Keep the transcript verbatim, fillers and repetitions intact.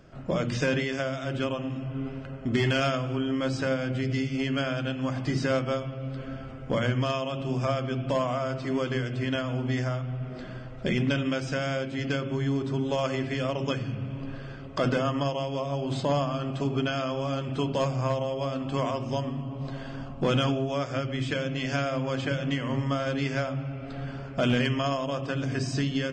وأكثرها أجرا بناء المساجد إيمانا واحتسابا، وعمارتها بالطاعات والاعتناء بها، فإن المساجد بيوت الله في أرضه، قد أمر وأوصى أن تبنى وأن تطهر وأن تعظم، ونوه بشأنها وشأن عمارها العمارة الحسية